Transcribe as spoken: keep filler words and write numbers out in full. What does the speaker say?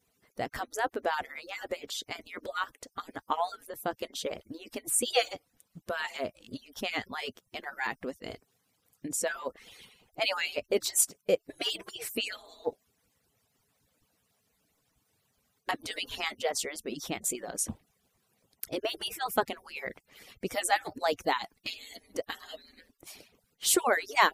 that comes up about her. Yeah, bitch. And you're blocked on all of the fucking shit. You can see it, but you can't, like, interact with it. And so, anyway, it just, it made me feel, I'm doing hand gestures, but you can't see those. It made me feel fucking weird, because I don't like that. And, um, sure, yeah,